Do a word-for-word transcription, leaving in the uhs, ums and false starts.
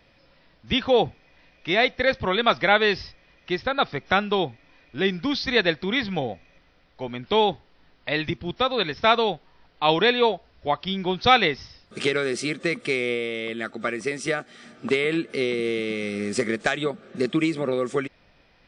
Dijo que hay tres problemas graves que están afectando la industria del turismo, comentó el diputado del Estado, Aurelio Joaquín González. Quiero decirte que en la comparecencia del eh, secretario de Turismo, Rodolfo